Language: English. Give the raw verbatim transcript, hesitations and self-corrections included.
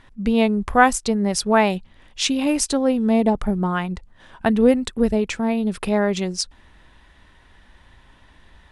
Being pressed in this way, she hastily made up her mind, and went with a train of carriages.